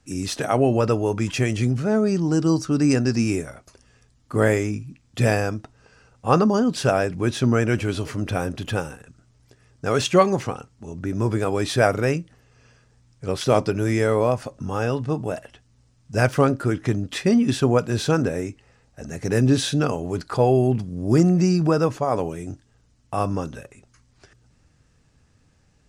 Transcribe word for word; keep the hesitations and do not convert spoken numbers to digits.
East, our weather will be changing very little through the end of the year. Gray, damp, on the mild side with some rain or drizzle from time to time. Now a stronger front will be moving our way Saturday. It'll start the new year off mild but wet. That front could continue some wetness Sunday, and that could end in snow with cold, windy weather following on Monday.